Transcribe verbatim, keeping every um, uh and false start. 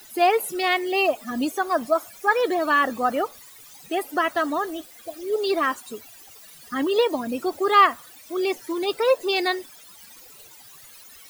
सेल्सम्यानले हामीसँग जसरी व्यवहार गर्यो त्यसबाट म निकै निराश छु। हामीले भनेको कुरा उनले सुनेकै थिएनन्।